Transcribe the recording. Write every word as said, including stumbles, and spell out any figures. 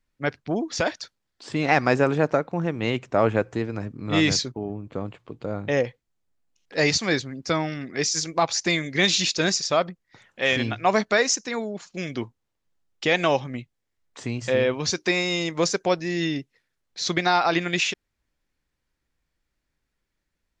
Map Pool, certo? Sim, é, mas ela já tá com remake e tal, já teve na, na Isso, Deadpool, então, tipo, tá. é. É isso mesmo. Então, esses mapas que têm grandes distâncias, sabe? É, na Sim, na Overpass você tem o fundo, que é enorme. sim, É, sim. você tem, você pode subir na- ali no lixão